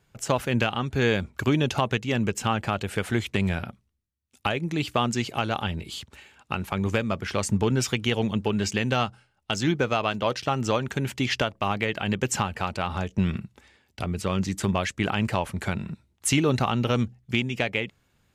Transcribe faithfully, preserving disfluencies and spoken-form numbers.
Zoff in der Ampel, Grüne torpedieren Bezahlkarte für Flüchtlinge. Eigentlich waren sich alle einig. Anfang November beschlossen Bundesregierung und Bundesländer, Asylbewerber in Deutschland sollen künftig statt Bargeld eine Bezahlkarte erhalten. Damit sollen sie zum Beispiel einkaufen können. Ziel unter anderem weniger Geld